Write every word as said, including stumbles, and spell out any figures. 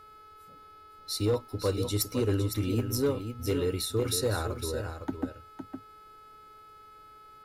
Si occupa di gestire l'utilizzo delle risorse hardware.